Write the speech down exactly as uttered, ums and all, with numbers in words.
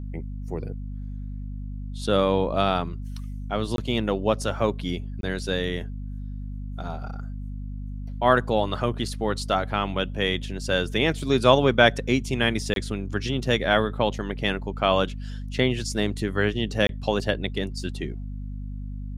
for them. So um, I was looking into what's a Hokie. There's a uh, article on the Hokie Sports dot com webpage, and it says the answer leads all the way back to eighteen ninety-six when Virginia Tech Agriculture and Mechanical College changed its name to Virginia Tech Polytechnic Institute.